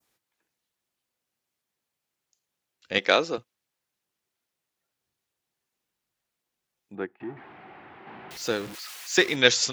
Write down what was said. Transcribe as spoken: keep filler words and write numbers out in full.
É em casa? Daqui? Certo. Sim, e neste